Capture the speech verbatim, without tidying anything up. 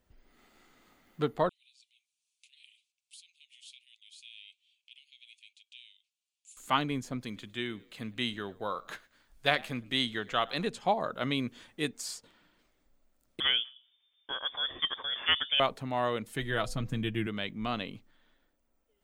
But part of it is, I mean, sometimes you sit here and you say, I don't have anything to do. Finding something to do can be your work. That can be your job. And it's hard. I mean, it's... Out tomorrow and figure out something to do to make money.